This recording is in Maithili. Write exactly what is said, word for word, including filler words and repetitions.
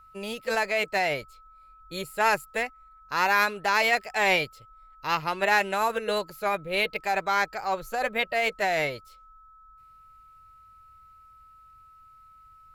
नीक लगैत अछि। ई सस्त, आरामदायक अछि आ हमरा नव लोकसँ भेंट करबाक अवसर भेटैत अछि।